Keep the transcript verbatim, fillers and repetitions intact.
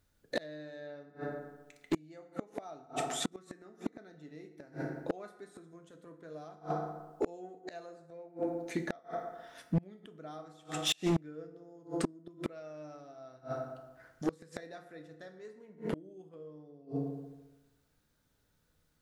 É... E é o que eu falo, tipo, se você não fica na direita, ou as pessoas vão te atropelar, ou elas vão ficar muito bravas, tipo, te xingando tudo pra você sair da frente, até mesmo empurram.